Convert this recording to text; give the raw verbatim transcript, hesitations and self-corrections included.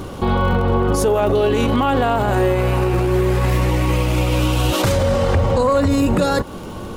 So I go live my life. Only God